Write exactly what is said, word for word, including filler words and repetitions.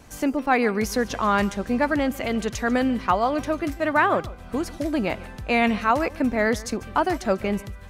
Simplify your research on token governance and determine how long a token's been around, who's holding it, and how it compares to other tokens